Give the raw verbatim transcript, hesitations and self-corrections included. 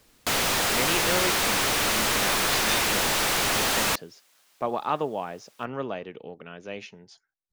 Many early teams used the name Smash Mouth as centers, but were otherwise unrelated organizations.